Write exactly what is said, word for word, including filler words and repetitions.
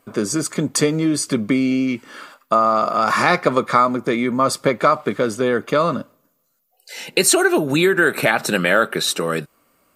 This, this continues to be uh, a heck of a comic that you must pick up because they are killing it. It's sort of a weirder Captain America story.